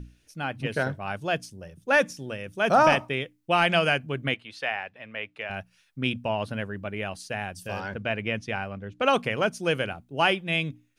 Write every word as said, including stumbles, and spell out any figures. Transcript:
It's not just okay. survive. Let's live. Let's live. Let's oh. bet the. Well, I know that would make you sad and make uh, Meatballs and everybody else sad to, to bet against the Islanders. But okay, let's live it up. Lightning,